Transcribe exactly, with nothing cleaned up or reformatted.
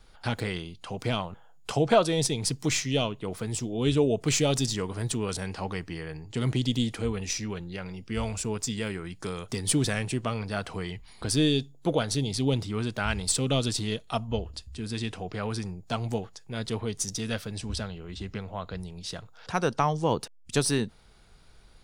他可以投票。投票这件事情是不需要有分数，我会说我不需要自己有个分数我才能投给别人，就跟 P D D 推文虚文一样，你不用说自己要有一个点数才能去帮人家推。可是不管是你是问题或是答案，你收到这些 upvote 就是这些投票或是你 downvote， 那就会直接在分数上有一些变化跟影响。它的 downvote 就是